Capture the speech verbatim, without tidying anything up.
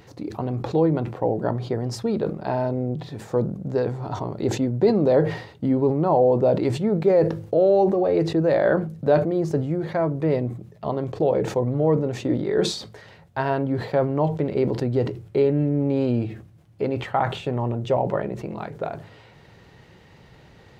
the unemployment program here in Sweden. And for the uh, if you've been there, you will know that if you get all the way to there, that means that you have been unemployed for more than a few years and you have not been able to get any any traction on a job or anything like that.